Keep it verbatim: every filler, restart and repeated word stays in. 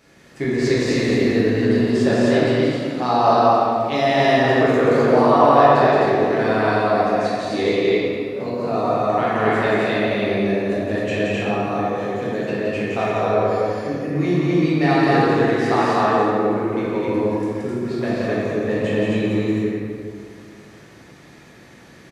through the sixties and the seventies. Uh, and of course, there was a lot of activity around nineteen sixty-eight, uh, primary campaigning and convention, convention, Chicago. And we, we mounted a pretty sizable group of people who spent time at the convention.